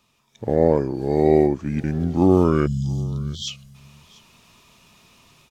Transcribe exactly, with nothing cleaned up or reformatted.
I love eating brains.